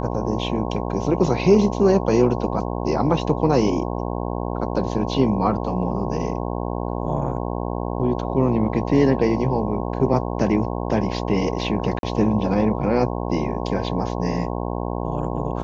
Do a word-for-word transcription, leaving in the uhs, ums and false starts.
方で集客。それこそ平日のやっぱ夜とかってあんま人来ないかったりするチームもあると思うので、はそういうところに向けてなんかユニフォーム配ったり売ったりして集客してるんじゃないのかなっていう気はしますね。い。なるほど。